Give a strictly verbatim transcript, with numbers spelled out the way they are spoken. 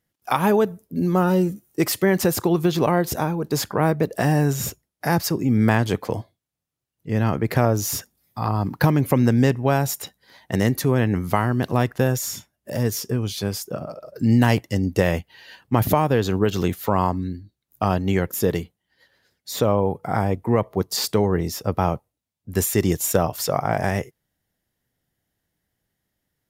I would, my experience at School of Visual Arts, I would describe it as absolutely magical, you know, because um, coming from the Midwest and into an environment like this, it's, it was just uh, night and day. My father is originally from uh, New York City, so I grew up with stories about the city itself. So I,